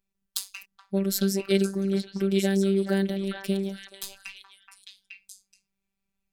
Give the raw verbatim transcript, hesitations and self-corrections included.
Olusozi erigumye luliraanye Uganda ne Kenya.